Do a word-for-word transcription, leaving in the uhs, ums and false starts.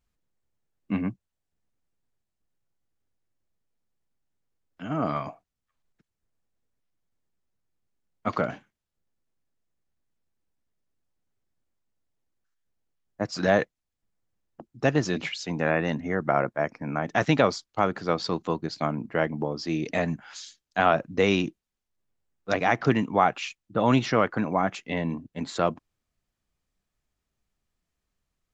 Hmm. Oh, okay. That's that. That is interesting that I didn't hear about it back in the night. I think I was probably because I was so focused on Dragon Ball Z, and uh, they like I couldn't watch the only show I couldn't watch in in sub